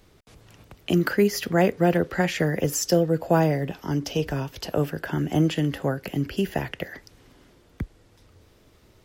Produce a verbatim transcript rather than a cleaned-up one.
Increased right rudder pressure is still required on takeoff to overcome engine torque and P-factor.